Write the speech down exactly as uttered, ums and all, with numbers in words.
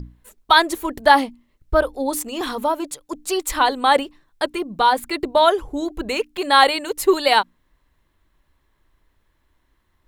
ਪੰਜ ਫੁੱਟ ਦਾ ਹੈ ਪਰ ਉਸ ਨੇ ਹਵਾ ਵਿੱਚ ਉੱਚੀ ਛਾਲ ਮਾਰੀ ਅਤੇ ਬਾਸਕਟਬਾਲ ਹੂਪ ਦੇ ਕੀਨਾਰੇ ਨੂੰ ਛੂਹ ਲਿਆ।